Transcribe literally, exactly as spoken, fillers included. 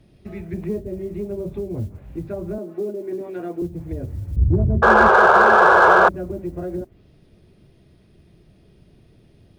Без бюджета ни единого суммы и создать более миллиона рабочих мест. Я хочу об этой программе.